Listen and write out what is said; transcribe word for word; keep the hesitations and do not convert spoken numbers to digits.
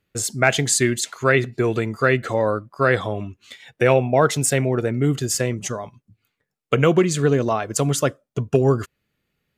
matching suits, gray building, gray car, gray home. They all march in the same order. They move to the same drum. But nobody's really alive. It's almost like the Borg